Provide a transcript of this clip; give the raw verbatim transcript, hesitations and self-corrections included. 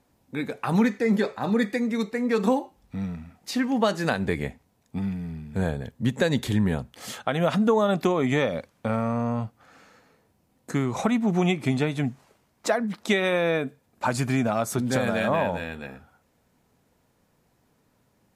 그러니까 아무리 땡겨, 아무리 땡기고 땡겨도 음. 칠 부 바지는 안 되게. 음. 네네. 밑단이 길면. 아니면 한동안은 또 이게, 어, 그 허리 부분이 굉장히 좀 짧게 바지들이 나왔었잖아요. 네네네.